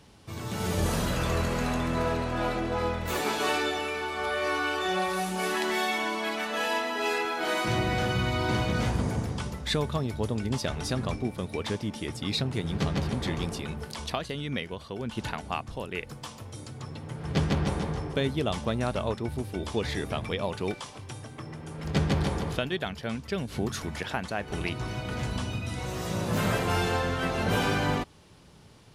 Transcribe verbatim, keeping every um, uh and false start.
受抗议活动影响，香港部分火车、地铁及商店、银行停止运行。朝鲜与美国核问题谈话破裂。被伊朗关押的澳洲夫妇获释返回澳洲。反对党称政府处置旱灾不力。